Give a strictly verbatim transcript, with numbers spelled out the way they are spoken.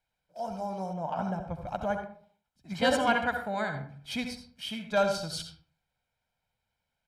Oh, no, no, no, I'm not perfect. I'm like, she doesn't want to perform. She's, she does this